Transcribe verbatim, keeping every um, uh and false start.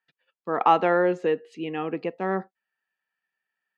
For others, it's, you know, to get their